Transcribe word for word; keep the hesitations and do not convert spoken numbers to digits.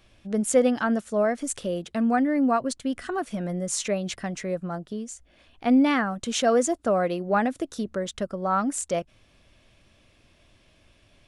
He'd been sitting on the floor of his cage and wondering what was to become of him in this strange country of monkeys. And now, to show his authority, one of the keepers took a long stick